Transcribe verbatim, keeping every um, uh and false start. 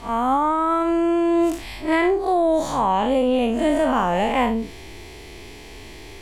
อ๋องั้นกูขอเล็งๆเพื่อนเจ้าบ่าวแล้วกัน